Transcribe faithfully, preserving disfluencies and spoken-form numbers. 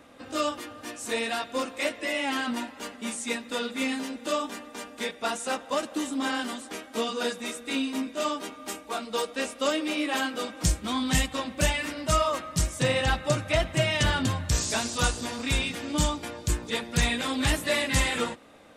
Será porque te amo y siento el viento que pasa por tus manos. Todo es distinto cuando te estoy mirando. No me comprendo, será porque te amo. Canto a tu ritmo y en pleno mes de enero.